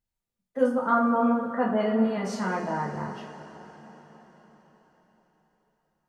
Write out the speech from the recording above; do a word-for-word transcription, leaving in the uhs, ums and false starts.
Kız Anna'nın kaderini yaşar derler.